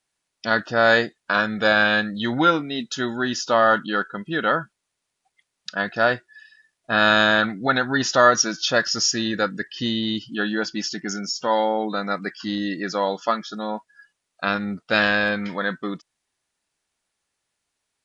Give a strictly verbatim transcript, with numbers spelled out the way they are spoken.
Okay, and then you will need to restart your computer. Okay, and when it restarts, it checks to see that the key, your U S B stick is installed and that the key is all functional. And then when it boots